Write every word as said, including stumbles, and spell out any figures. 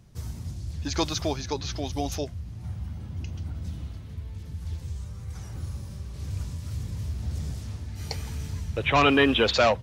He's got the score, he's got the scores, go on four. They're trying to ninja south.